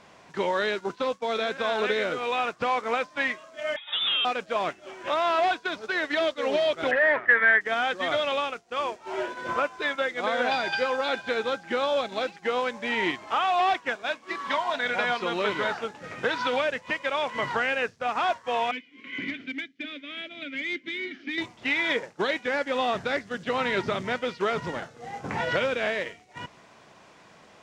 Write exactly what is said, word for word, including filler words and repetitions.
Corey, so far that's yeah, all it is. A lot of talking. Let's see. A lot of talk. Oh, let's just see if y'all can walk the walk in there, guys. Right. You're doing a lot of talk. Let's see if they can all do it. All right, Bill Rudd says, let's go, and let's go indeed. I like it. Let's get going in today on Memphis Wrestling. This is the way to kick it off, my friend. It's the Hot Boys against the Mid-South Idol and A B C Kid. Great to have you along. Thanks for joining us on Memphis Wrestling today.